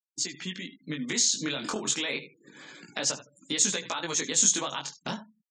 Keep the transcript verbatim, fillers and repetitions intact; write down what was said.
set Pippi med en vis melankolsk lag. Altså, jeg synes da ikke bare, det var sjovt. Jeg synes, det var ret. Hvad?